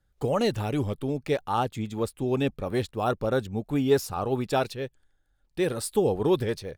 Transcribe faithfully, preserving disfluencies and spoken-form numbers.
કોણે ધાર્યું હતું કે આ ચીજવસ્તુઓને પ્રવેશદ્વાર પર જ મૂકવી એ સારો વિચાર છે? તે રસ્તો અવરોધે છે.